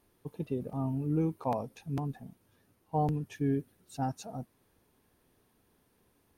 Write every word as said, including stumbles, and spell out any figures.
Located on Lookout Mountain, home to such a